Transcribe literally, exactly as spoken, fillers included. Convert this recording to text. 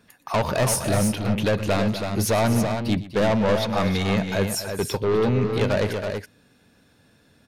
Auch Estland und Lettland sahen die Bermondt-Armee als Bedrohung ihrer Existenz.